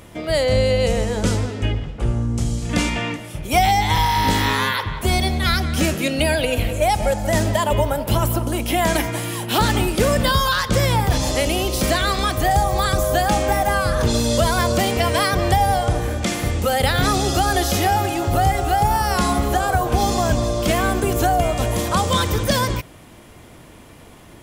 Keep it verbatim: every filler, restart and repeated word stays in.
Man. Yeah, didn't I give you nearly everything that a woman possibly can? Honey, you know I did. And each time I tell myself that I, well, I think I've had enough. But I'm gonna show you, baby, that a woman can be tough. I want you to